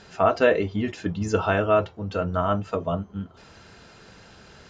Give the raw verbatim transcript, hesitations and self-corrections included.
Vater erhielt für diese Heirat unter nahen Verwandten